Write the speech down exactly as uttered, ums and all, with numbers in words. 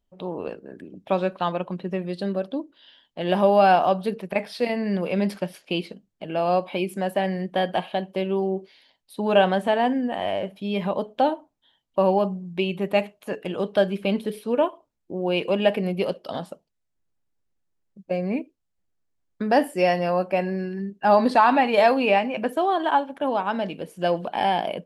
برضو البروجكت عبارة كمبيوتر فيجن برضو، اللي هو object detection و image classification، اللي هو بحيث مثلا انت دخلت له صورة مثلا آه، فيها قطة، فهو بيديتكت القطة دي فين في الصورة ويقول لك ان دي قطة مثلا. فاهمني؟ بس يعني هو كان هو مش عملي قوي يعني، بس هو لا على فكرة هو عملي، بس لو بقى